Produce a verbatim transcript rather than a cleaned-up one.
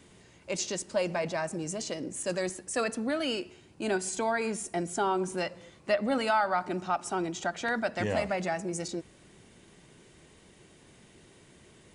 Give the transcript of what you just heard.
It's just played by jazz musicians. So there's, so it's really, you know, stories and songs that, that really are rock and pop song in structure, but they're yeah. played by jazz musicians.